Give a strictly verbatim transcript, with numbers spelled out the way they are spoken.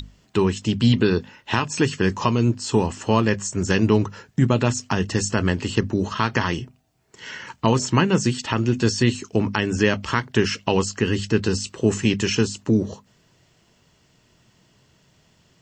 durch die Bibel. Herzlich willkommen zur vorletzten Sendung über das alttestamentliche Buch Haggai. Aus meiner Sicht handelt es sich um ein sehr praktisch ausgerichtetes prophetisches Buch.